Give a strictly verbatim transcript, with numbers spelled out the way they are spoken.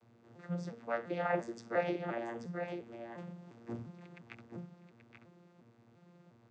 Support the eyes, it's great, it's great, man.